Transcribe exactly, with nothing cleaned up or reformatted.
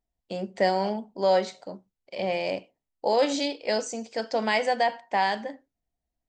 Então, lógico, é, hoje eu sinto que eu tô mais adaptada,